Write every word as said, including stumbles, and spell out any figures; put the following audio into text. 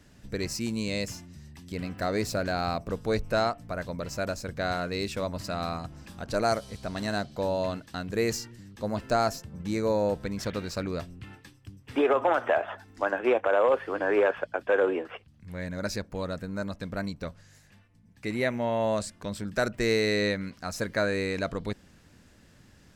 Peresini es quien encabeza la propuesta. Para conversar acerca de ello vamos a, a charlar esta mañana con Andrés. ¿Cómo estás? Diego Penizzotto te saluda. Diego, ¿cómo estás? Buenos días para vos y buenos días a toda la audiencia. Bueno, gracias por atendernos tempranito. Queríamos consultarte acerca de la propuesta